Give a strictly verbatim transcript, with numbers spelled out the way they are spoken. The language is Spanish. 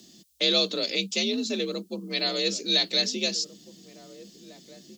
El otro, ¿en qué año se celebró por primera vez la clásica